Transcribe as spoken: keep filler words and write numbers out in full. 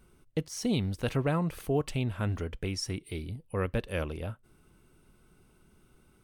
It seems that around fourteen hundred B C E, or a bit earlier,